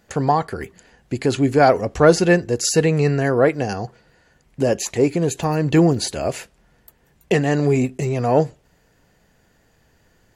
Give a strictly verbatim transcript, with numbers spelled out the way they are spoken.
for mockery, because we've got a president that's sitting in there right now that's taking his time doing stuff, and then we, you know,